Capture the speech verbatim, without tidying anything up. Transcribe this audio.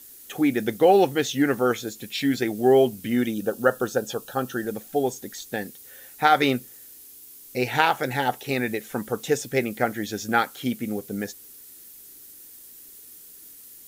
tweeted, "The goal of Miss Universe is to choose a world beauty that represents her country to the fullest extent. Having a half and half candidate from participating countries is not keeping with the Miss